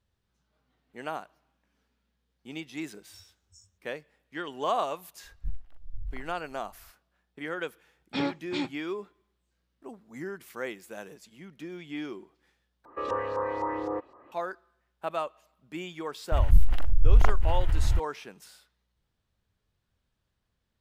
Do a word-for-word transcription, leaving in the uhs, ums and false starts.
You're not. You need Jesus, okay? You're loved, but you're not enough. Have you heard of you do you? What a weird phrase that is. You do you. Heart, how about be yourself? Those are all distortions.